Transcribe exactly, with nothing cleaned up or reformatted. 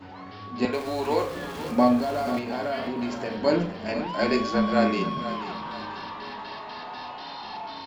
Jelebu Road, Mangala Vihara Buddhist Temple, and Alexandra Lane.